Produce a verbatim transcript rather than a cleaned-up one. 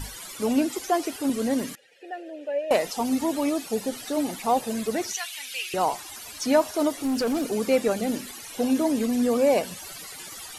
농림축산식품부는 희망농가의 정부 보유 보급종 벼 공급을 시작한 데 이어 지역선호 품종인 오대벼는 공동 육묘에